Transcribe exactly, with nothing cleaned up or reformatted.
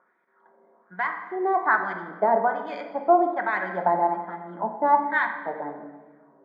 وقتی نتوانید درباره اتفاقی که برای بدنتان می‌افتد حرف بزنید.